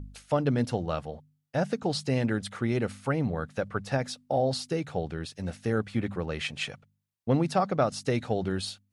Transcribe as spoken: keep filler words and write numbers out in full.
fundamental level, ethical standards create a framework that protects all stakeholders in the therapeutic relationship. When we talk about stakeholders,